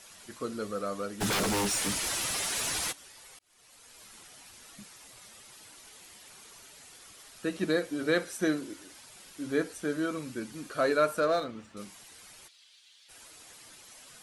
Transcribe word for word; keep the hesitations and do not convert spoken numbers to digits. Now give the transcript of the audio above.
Nikolle beraber geliyorsun. Peki rap, rap, sev, rap seviyorum dedin. Kayra sever misin?